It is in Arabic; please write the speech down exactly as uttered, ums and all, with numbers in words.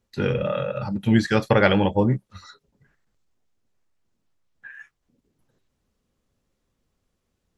آه، حبة موفيز كده اتفرج عليهم وانا فاضي.